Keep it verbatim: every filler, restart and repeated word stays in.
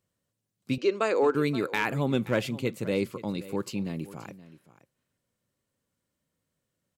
Begin by ordering your at-home impression kit today for only fourteen ninety-five dollars.